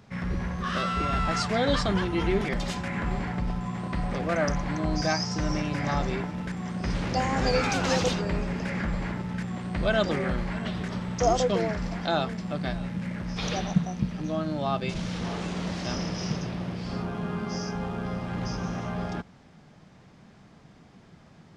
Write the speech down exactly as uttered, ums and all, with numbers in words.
yeah, I swear there's something to do here. But whatever, I'm going back to the main lobby. Down into the other room. What other room? The other going... door. Oh, okay. Yeah, that thing. I'm going in the lobby. So.